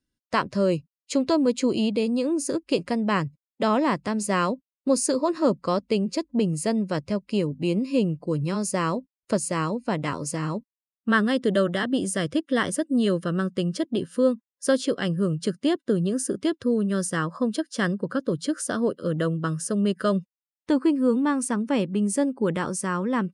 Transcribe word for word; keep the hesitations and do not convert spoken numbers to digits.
Tạm thời, chúng tôi mới chú ý đến những dữ kiện căn bản, đó là Tam giáo, một sự hỗn hợp có tính chất bình dân và theo kiểu biến hình của Nho giáo, Phật giáo và Đạo giáo, mà ngay từ đầu đã bị giải thích lại rất nhiều và mang tính chất địa phương, do chịu ảnh hưởng trực tiếp từ những sự tiếp thu Nho giáo không chắc chắn của các tổ chức xã hội ở đồng bằng sông Mekong. Từ khuynh hướng mang dáng vẻ bình dân của Đạo giáo làm